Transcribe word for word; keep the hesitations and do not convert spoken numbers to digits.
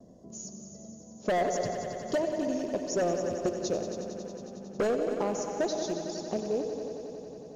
First, carefully observe the picture. Then ask questions and make